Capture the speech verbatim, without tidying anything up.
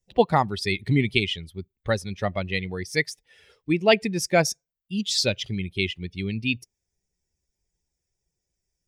conversa- communications with President Trump on January sixth. We'd like to discuss each such communication with you in detail.